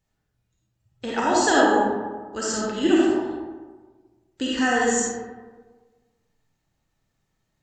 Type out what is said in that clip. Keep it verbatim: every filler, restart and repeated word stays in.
It also was so beautiful because